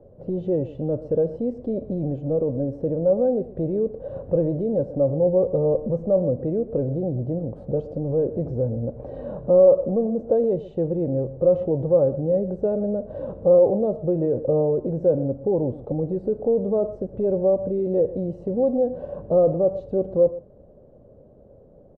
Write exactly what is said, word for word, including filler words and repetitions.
отъезжающий на всероссийские и международные соревнования в период проведения основного, в основной период проведения единого государственного экзамена. Но в настоящее время прошло два дня экзамена. У нас были экзамены по русскому языку двадцать первого апреля и сегодня, двадцать четвёртого